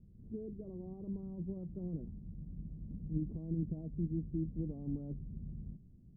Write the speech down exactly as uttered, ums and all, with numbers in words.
Good, got a lot of miles left on it. Reclining passenger seats with armrests.